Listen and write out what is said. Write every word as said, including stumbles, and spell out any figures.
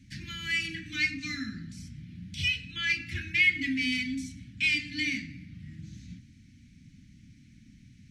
Incline my words. Keep my commandments and live.